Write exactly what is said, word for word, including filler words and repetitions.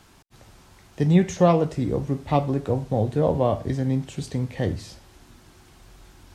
The neutrality of Republic of Moldova is an interesting case.